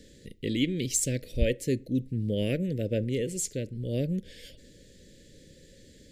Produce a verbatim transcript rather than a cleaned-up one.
Ihr Lieben, ich sage heute guten Morgen, weil bei mir ist es gerade morgen.